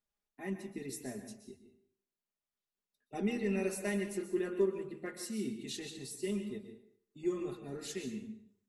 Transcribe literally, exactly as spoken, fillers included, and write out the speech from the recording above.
антиперистальтики. По мере нарастания циркуляторной гипоксии кишечной стенки, ионных нарушений,